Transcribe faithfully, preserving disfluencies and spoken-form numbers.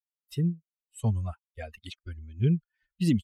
sonuna geldik ilk bölümünün. Bizim